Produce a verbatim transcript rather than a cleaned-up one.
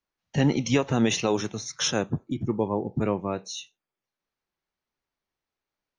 Ten idiota myślał, że to skrzep, i próbował operować.